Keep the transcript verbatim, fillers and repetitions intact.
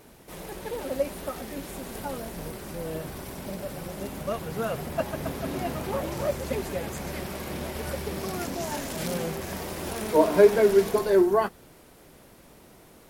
At least got a decent colour. Yeah. Lift them up as well. Yeah, but why, why do you get it? It's more and more. Right, who knows we've got their wrap.